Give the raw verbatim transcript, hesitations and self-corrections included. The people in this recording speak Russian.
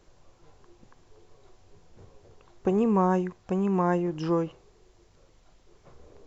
понимаю понимаю джой